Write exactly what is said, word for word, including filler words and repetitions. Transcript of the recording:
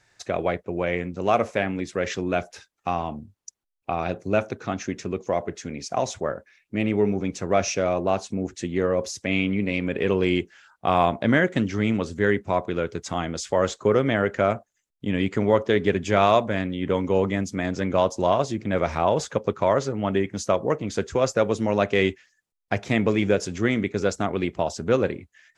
got wiped away, and a lot of families were actually left um, uh, had left the country to look for opportunities elsewhere. Many were moving to Russia, lots moved to Europe, Spain, you name it, Italy. Um, American Dream was very popular at the time as far as go to America. You know, you can work there, get a job, and you don't go against man's and God's laws. You can have a house, a couple of cars, and one day you can stop working. So to us, that was more like a, I can't believe that's a dream, because that's not really a possibility.